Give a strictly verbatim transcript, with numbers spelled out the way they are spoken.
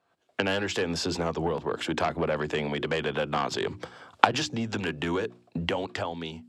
and I understand this isn't how the world works. We talk about everything and we debate it ad nauseum. I just need them to do it. Don't tell me